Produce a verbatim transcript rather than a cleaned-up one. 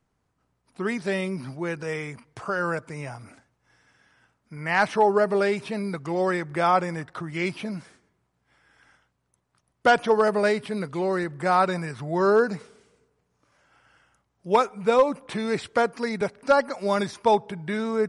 Three things with a prayer at the end. Natural revelation, the glory of God in His creation. Spiritual revelation, the glory of God in His Word. What those two, especially the second one, is supposed to do is